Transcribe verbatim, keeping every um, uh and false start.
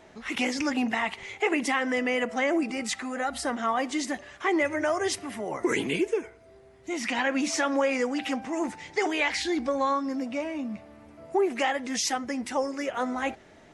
I guess looking back, every time they made a plan, we did screw it up somehow. I just, uh, I never noticed before. Me neither. There's gotta be some way that we can prove that we actually belong in the gang. We've gotta do something totally unlike